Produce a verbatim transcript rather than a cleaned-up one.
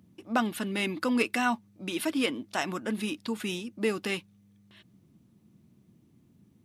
bằng phần mềm công nghệ cao bị phát hiện tại một đơn vị thu phí bê o tê.